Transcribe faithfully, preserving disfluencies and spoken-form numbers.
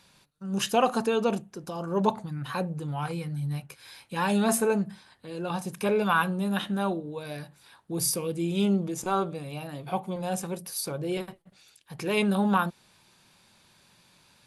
مشتركة تقدر تقربك من حد معين هناك. يعني مثلا آه، لو هتتكلم عننا احنا و... والسعوديين، بسبب يعني بحكم ان انا سافرت السعودية، هتلاقي ان هم